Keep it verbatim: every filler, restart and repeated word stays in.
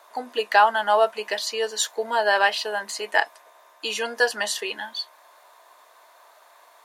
complicar una nova aplicació d'escuma de baixa densitat i juntes més fines.